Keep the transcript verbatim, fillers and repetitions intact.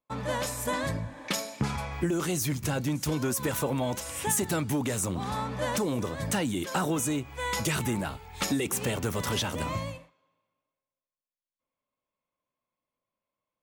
Le résultat d'une tondeuse performante, c'est un beau gazon. Tondre, tailler, arroser, Gardena, l'expert de votre jardin.